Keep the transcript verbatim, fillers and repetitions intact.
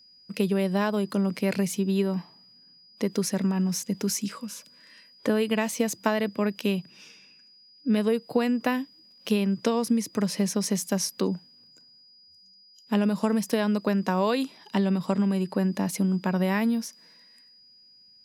que yo he dado y con lo que he recibido de tus hermanos, de tus hijos. Te doy gracias, Padre, porque me doy cuenta que en todos mis procesos estás tú. A lo mejor me estoy dando cuenta hoy, a lo mejor no me di cuenta hace un par de años,